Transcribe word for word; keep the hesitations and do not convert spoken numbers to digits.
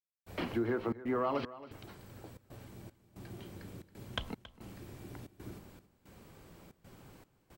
Did you hear from the urologist?